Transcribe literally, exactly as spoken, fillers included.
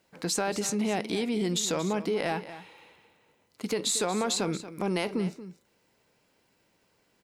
Og så er det sådan her, evighedens sommer, det er, det er den sommer, som, hvor natten